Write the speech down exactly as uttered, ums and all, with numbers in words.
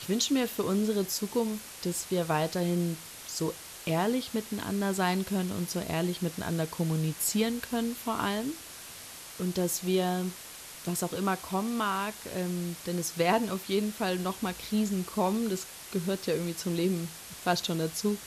Ich wünsche mir für unsere Zukunft, dass wir weiterhin so ehrlich miteinander sein können und so ehrlich miteinander kommunizieren können vor allem. Und dass wir, was auch immer kommen mag, ähm, denn es werden auf jeden Fall nochmal Krisen kommen, das gehört ja irgendwie zum Leben fast schon dazu,